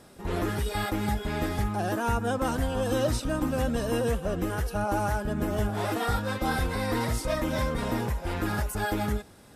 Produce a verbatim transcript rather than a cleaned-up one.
አራበባነሽ ለምለም እናት ዓለም አራበባነሽ ለምለም እናት ዓለም